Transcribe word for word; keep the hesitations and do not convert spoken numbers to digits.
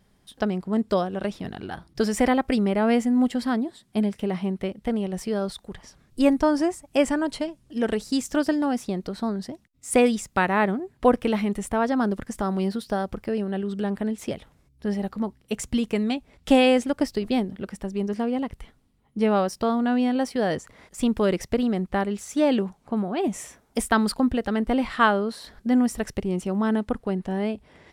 también como en toda la región al lado. Entonces era la primera vez en muchos años en el que la gente tenía la ciudad a oscuras. Y entonces esa noche los registros del nueve once se dispararon porque la gente estaba llamando porque estaba muy asustada porque veía una luz blanca en el cielo. Entonces era como, explíquenme qué es lo que estoy viendo. Lo que estás viendo es la Vía Láctea. Llevabas toda una vida en las ciudades sin poder experimentar el cielo como es. Estamos completamente alejados de nuestra experiencia humana por cuenta de